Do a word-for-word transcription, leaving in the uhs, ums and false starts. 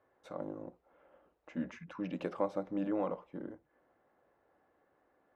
C'est rien. Tu, tu touches des quatre-vingt-cinq millions alors que